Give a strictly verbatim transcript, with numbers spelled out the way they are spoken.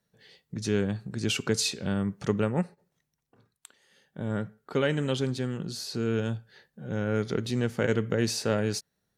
gdzie, gdzie szukać problemu. Kolejnym narzędziem z rodziny Firebase'a jest